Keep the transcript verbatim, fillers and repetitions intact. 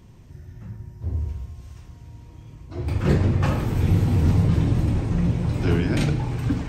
There we have it.